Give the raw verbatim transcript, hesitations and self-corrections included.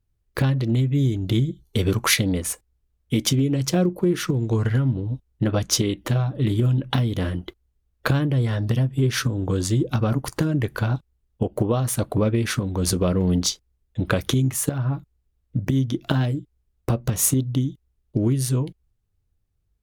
kandi n'ebindi ebirikushemeza. Ekibiina kyarikweshongoreramu nibakyeta Lion Island, kandi ayambira abeshongozi abarikutandika okubaasa kuba abeshongozi barungi nka King Saha, Big I, Papa Sidi, Weasel,